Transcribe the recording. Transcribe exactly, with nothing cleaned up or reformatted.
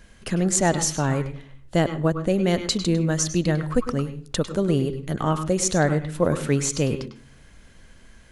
Becoming satisfied that what they meant to do must be done quickly, took the lead, and off they started for a free state.